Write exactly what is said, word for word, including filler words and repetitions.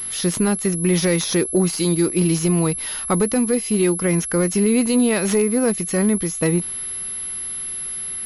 в шестнадцать ближайшей осенью или зимой. Об этом в эфире украинского телевидения заявил официальный представитель